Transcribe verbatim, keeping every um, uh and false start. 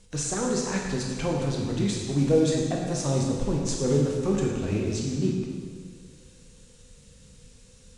The soundist actors photographers and producers will be those who emphasize the points wherein the photoplay is unique.